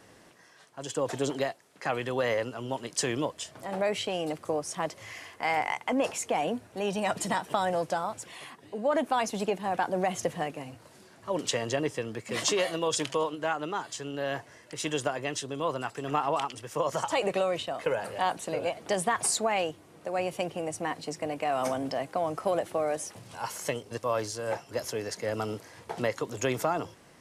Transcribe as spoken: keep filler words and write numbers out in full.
I just hope he doesn't get carried away and, and want it too much. And Roisin, of course, had uh, a mixed game leading up to that final dart. What advice would you give her about the rest of her game? I wouldn't change anything, because she hit the most important dart of the match, and uh, if she does that again, she'll be more than happy, no matter what happens before that. Take the glory shot. Correct, yeah. Absolutely. Correct. Does that sway the way you're thinking this match is going to go, I wonder? Go on, call it for us. I think the boys uh, will get through this game and make up the dream final.